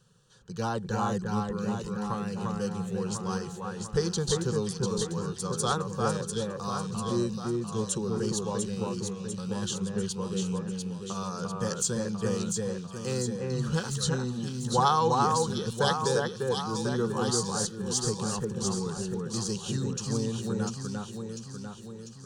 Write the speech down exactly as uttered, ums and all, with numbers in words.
The guy died, died, died, crying and begging for his life. Pay attention to those words. Outside of that, um, he did go to a baseball game, a Nationals baseball game, uh, that same day. And you have to, while yes, the fact that the leader of ISIS was taken off the board is a huge win for not for not win for not win.